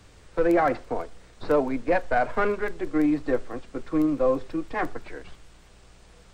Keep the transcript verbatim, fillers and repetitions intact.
for the ice point. So we'd get that one hundred degrees difference between those two temperatures.